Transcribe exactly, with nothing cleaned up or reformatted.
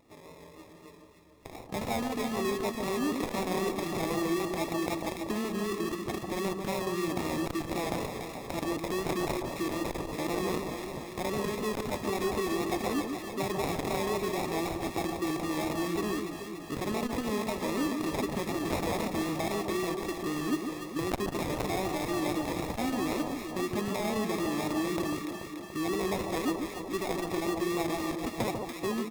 Pertama dia meningkatkan ini sekarang dalam meningkatkan batas tinggi dalam kaum dalam bicara karena tinggi kecil karena karena itu sekarang itu mengatakan warga Australia tidak boleh akan keluar negeri karena itu mengatakan kita tidak boleh penyebaran penyakit ini yaitu berasal dari warga Australia dan kembali dari luar negeri dengan menambahkan tidak ada jalan keluar yang cepat